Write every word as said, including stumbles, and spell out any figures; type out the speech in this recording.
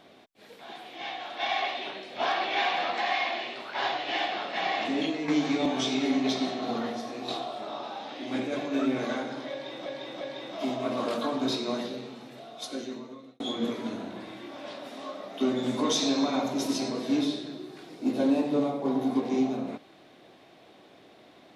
Δεν είναι υγιό όμως οι Έλληνες κινηματογραφιστές που μετέχουν ενεργά και υπακολουθώντας ή όχι στα γεγονότα του πολιτικού. Το ελληνικό σινεμά αυτής της εποχής ήταν έντονα πολιτικοποιημένο.